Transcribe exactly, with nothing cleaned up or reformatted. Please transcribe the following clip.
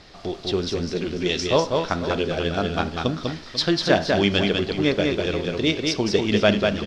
지원센터를 위해서 강좌를 마련한 만큼 철저한 모의 면접을 통해 가지고 여러분들이 서울대 일반반